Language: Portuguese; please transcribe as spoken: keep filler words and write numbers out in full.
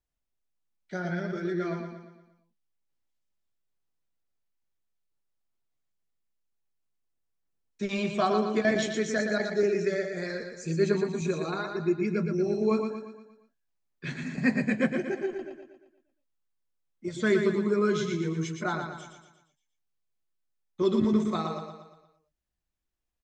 Caramba, legal. Sim, falam que a especialidade deles é, é cerveja muito gelada, bebida boa. Isso aí, todo mundo elogia, os pratos. Todo mundo fala.